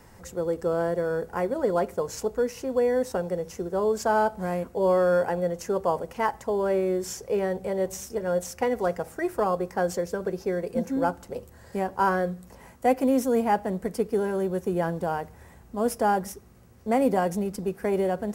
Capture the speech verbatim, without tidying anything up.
looks really good, or I really like those slippers she wears, so I'm going to chew those up, right. or I'm going to chew up all the cat toys, and, and it's, you know, it's kind of like a free-for-all because there's nobody here to interrupt mm-hmm. me. Yeah. Um, that can easily happen, particularly with a young dog. Most dogs, many dogs need to be crated up until